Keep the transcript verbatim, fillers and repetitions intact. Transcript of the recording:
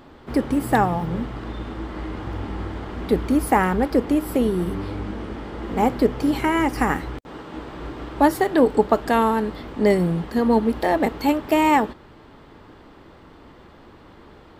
จุดที่สองจุดที่สามและจุดที่สี่และจุดที่ห้าค่ะวัสดุอุปกรณ์หนึ่งเทอร์โมมิเตอร์แบบแท่งแก้ว